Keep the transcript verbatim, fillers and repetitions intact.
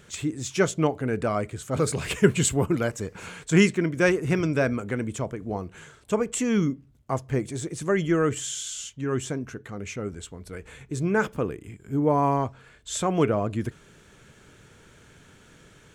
It's just not going to die because fellas like him just won't let it. So he's going to be, they, him and them are going to be topic one. Topic two I've picked, it's, it's a very Euro, Eurocentric kind of show, this one today, is Napoli, who are, some would argue, the